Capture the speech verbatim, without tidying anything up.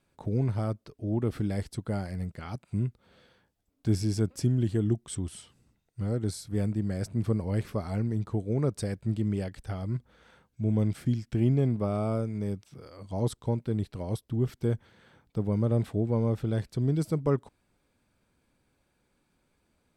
Balkon hat oder vielleicht sogar einen Garten, das ist ein ziemlicher Luxus. Ja, das werden die meisten von euch vor allem in Corona-Zeiten gemerkt haben, wo man viel drinnen war, nicht raus konnte, nicht raus durfte. Da war man dann froh, wenn man vielleicht zumindest einen Balkon